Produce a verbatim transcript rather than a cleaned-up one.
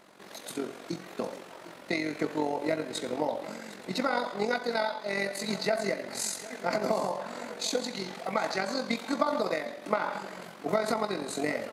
「イット」っていう曲をやるんですけども、一番苦手な、えー、次ジャズやります。あの正直、まあ、ジャズビッグバンドで、まあ、おかげさまでですね